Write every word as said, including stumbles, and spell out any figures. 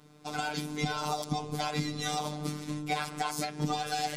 Limpia con cariño, que hasta se puede.